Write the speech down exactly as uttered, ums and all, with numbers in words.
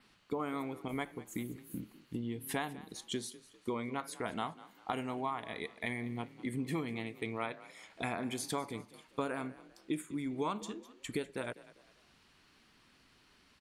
going on with my MacBook. The, the fan is just going nuts right now. I don't know why. I, I'm not even doing anything right. Uh, I'm just talking. But um, if we wanted to get that